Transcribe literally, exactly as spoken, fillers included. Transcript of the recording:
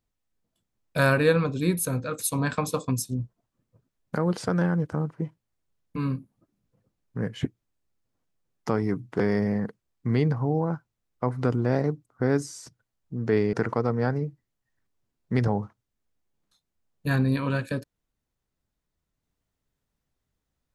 آه ريال مدريد سنة ألف وتسعمية وخمسة وخمسين. أول سنة يعني اتعمل فيها. مم. ماشي. طيب آه، مين هو أفضل لاعب فاز بكرة القدم يعني؟ مين هو؟ يعني قولها كده.